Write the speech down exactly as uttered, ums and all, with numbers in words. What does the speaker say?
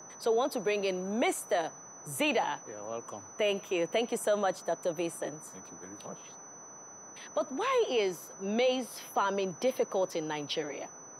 So I want to bring in Mister Zida. You're welcome. Thank you. Thank you so much, Doctor Vincent. Thank you very much. But why is maize farming difficult in Nigeria?